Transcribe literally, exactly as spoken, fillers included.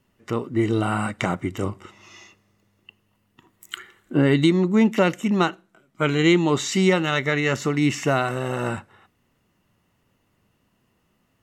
del Capitol. Eh, di McGuinn Clark Kidman parleremo sia nella carriera solista eh,